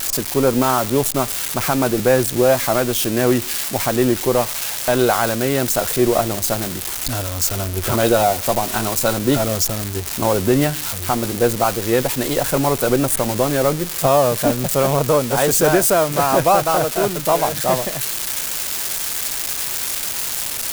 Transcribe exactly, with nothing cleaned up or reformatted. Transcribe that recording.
الكولر مع ضيوفنا محمد الباز وحماده الشناوي محللي الكره العالميه. مساء الخير واهلا وسهلا بيكم. اهلا وسهلا بيك حماده. طبعا اهلا وسهلا بيك. اهلا وسهلا بيك. نور الدنيا. محمد الباز بعد غياب، احنا ايه اخر مره اتقابلنا في رمضان يا راجل؟ اه كان في رمضان بس السادسه مع بعض على طول. طبعا طبعا